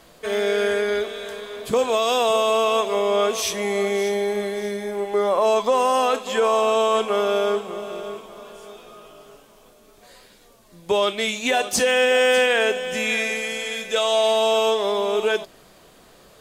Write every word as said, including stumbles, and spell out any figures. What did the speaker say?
تو باشیم آقا جانم با نیت دیدار